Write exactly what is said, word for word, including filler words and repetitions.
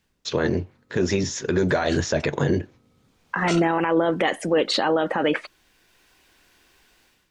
one because he's a good guy in the second one. I know, and I loved that switch. I loved how they